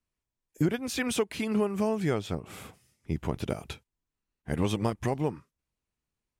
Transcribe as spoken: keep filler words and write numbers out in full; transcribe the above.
You didn't seem so keen to involve yourself, he pointed out. It wasn't my problem.